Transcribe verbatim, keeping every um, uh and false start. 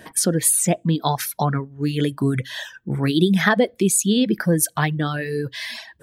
That sort of set me off on a really good reading habit this year, because I know